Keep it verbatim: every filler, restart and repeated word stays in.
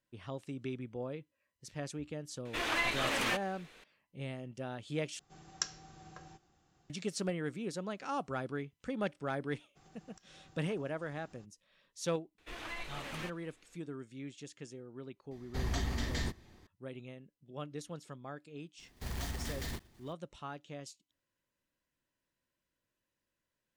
a healthy baby boy this past weekend. So congrats to them. And uh, he actually, did you get so many reviews? I'm like, oh, bribery, pretty much bribery. But hey, whatever happens. So um, I'm gonna read a few of the reviews just because they were really cool. We really enjoyed writing in one. This one's from Mark H. It says, "Love the podcast.